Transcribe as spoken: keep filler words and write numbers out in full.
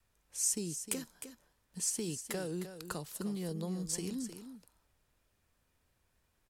Sike, med sika ut kaffen gjennom silen.